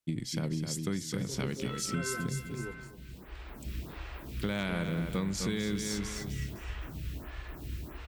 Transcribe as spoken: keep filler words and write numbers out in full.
y se ha visto y se sabe que existe. Claro, entonces